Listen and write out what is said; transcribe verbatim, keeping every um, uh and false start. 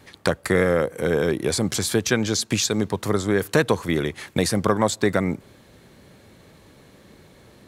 tak já jsem přesvědčen, že spíš se mi potvrzuje v této chvíli. Nejsem prognostik a